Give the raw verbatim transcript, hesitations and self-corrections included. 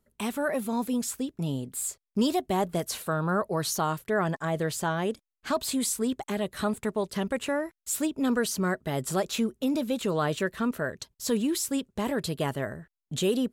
Ever-evolving sleep needs. Need a bed that's firmer or softer on either side? Helps you sleep at a comfortable temperature? Sleep Number Smart Beds let you individualize your comfort so you sleep better together. J D